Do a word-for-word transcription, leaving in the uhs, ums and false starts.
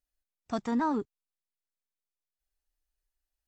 整う、